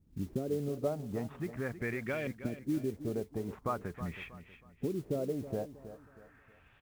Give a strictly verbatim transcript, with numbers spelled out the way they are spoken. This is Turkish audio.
Risale-i Nur'dan gençlik rehberi gayet kat'i bir surette ispat etmiş. Bu risale ise